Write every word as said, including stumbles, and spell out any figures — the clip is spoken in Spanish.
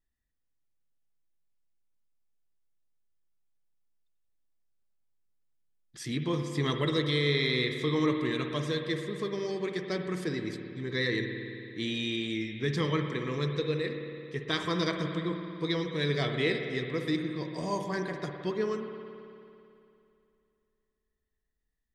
Sí, pues sí me acuerdo que fue como los primeros paseos que fui, fue como porque estaba el profe Divis y me caía bien. Y de hecho me acuerdo el primer momento con él, que estaba jugando cartas Poké- Pokémon con el Gabriel y el profe dijo, oh, juegan cartas Pokémon.